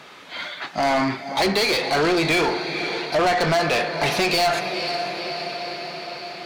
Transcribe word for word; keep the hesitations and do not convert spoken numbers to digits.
Um, I dig it. I really do. I recommend it. I think Anthony